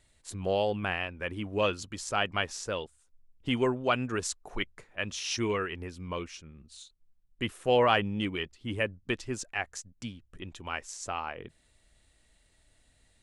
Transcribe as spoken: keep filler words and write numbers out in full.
Small man that he was beside myself, he were wondrous quick and sure in his motions. Before I knew it, he had bit his axe deep into my side.